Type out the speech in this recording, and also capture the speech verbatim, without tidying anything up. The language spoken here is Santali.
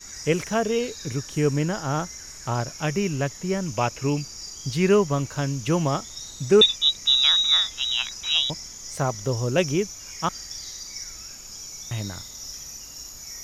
ᱮᱞᱠᱷᱟ ᱨᱮ ᱨᱩᱠᱷᱤᱭᱟᱹ ᱢᱮᱱᱟᱜᱼᱟ ᱟᱨ ᱟᱹᱰᱤ ᱞᱟᱹᱠᱛᱤᱭᱟᱱ ᱵᱟᱛᱷᱨᱩᱢ, ᱡᱤᱨᱟᱹᱣ ᱵᱟᱝᱠᱷᱟᱱ ᱡᱚᱢᱟᱜ, ᱫᱟᱹᱲ ᱥᱟᱵ ᱫᱚᱦᱚ ᱞᱟᱹᱜᱤᱫ ᱛᱟᱦᱮᱱᱟ ᱾